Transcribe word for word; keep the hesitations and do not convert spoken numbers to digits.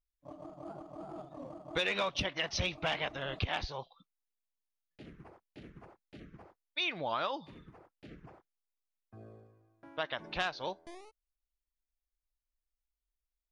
Better go check that safe back at the castle. Meanwhile, back at the castle,